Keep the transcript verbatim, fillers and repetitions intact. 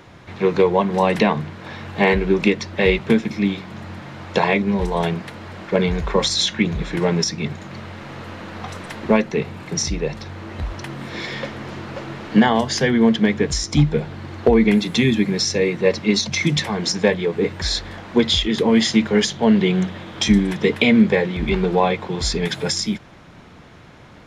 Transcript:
We'll go one Y down, and we'll get a perfectly diagonal line running across the screen if we run this again. Right there, you can see that. Now, say we want to make that steeper. All we're going to do is we're going to say that is two times the value of x, which is obviously corresponding to the m value in the y equals mx plus c.